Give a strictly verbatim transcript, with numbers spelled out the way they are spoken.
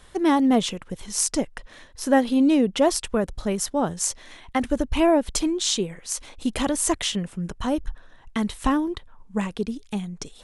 The man measured with his stick, so that he knew just where the place was, and with a pair of tin shears he cut a section from the pipe, and found Raggedy Andy.